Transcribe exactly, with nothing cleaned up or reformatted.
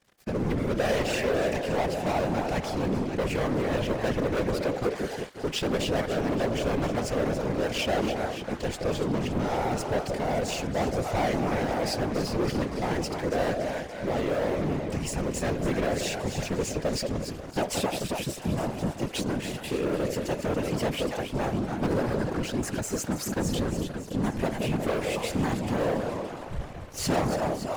Wydaje się takie łatwe, ale na takim poziomie, że każdego stoku uczymy się tak dobrze, można całego z wierszem. I też to, że można spotkać bardzo fajne osoby z różnych państw, które mają taki sam cel wygrać konkurs recytatorski. Patrzę przede wszystkim na autentyczność recytatorów i zawsze tak na Magdalena Kruszyńska-Sosnowska i na prawdziwość, na to, co